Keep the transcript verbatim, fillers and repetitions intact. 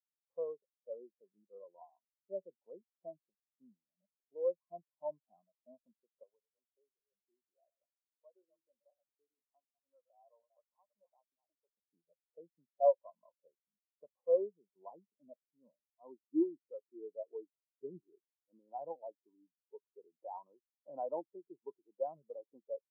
Prose carries the reader along. He has a great sense of scene and explores Hunt's hometown of San Francisco with contagious enthusiasm. Whether he's investigating Hunt's inner battle or talking about the intricacies of tracing cell phone locations, the prose is light and appealing. I was doing stuff here that was dangerous. I mean, I don't like to read books that are downers, and I don't think this book is a downer, but I think that